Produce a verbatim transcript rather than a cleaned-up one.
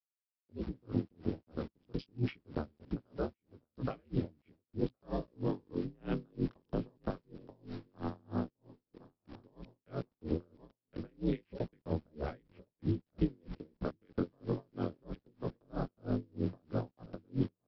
Ktoś musi wydać, prawda? To dalej nie musi. Jest to, bo miałem na komputerze okazję na najmniej spotykane jajce i inne, jakby to jest bardzo ważna rzecz, profesora uwagę paragonizmu.